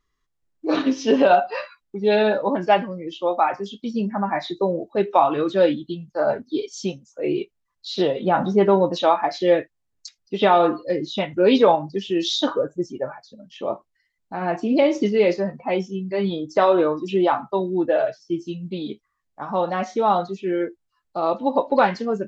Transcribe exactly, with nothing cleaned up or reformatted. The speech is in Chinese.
是的，我觉得我很赞同你的说法，就是毕竟它们还是动物，会保留着一定的野性，所以是养这些动物的时候，还是就是要呃选择一种就是适合自己的吧，只能说啊、今天其实也是很开心跟你交流，就是养动物的这些经历，然后那希望就是呃不不管之后怎么